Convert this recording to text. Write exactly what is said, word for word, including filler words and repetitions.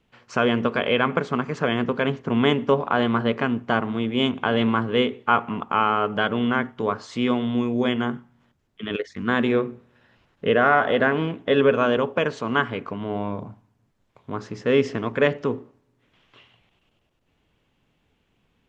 Sabían tocar, eran personas que sabían tocar instrumentos, además de cantar muy bien, además de a- a dar una actuación muy buena en el escenario. Era, eran el verdadero personaje, como, como así se dice, ¿no crees tú?